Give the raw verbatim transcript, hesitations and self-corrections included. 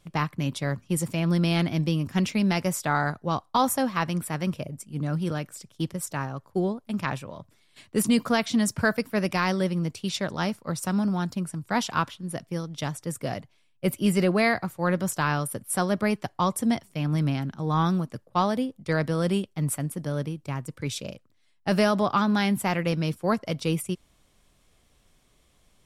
back nature. He's a family man, and being a country megastar while also having seven kids, you know he likes to keep his style cool and casual. This new collection is perfect for the guy living the t-shirt life or someone wanting some fresh options that feel just as good. It's easy to wear, affordable styles that celebrate the ultimate family man, along with the quality, durability, and sensibility dads appreciate. Available online Saturday, May fourth at J C.